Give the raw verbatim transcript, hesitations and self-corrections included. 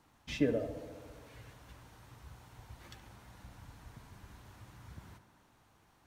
shit up.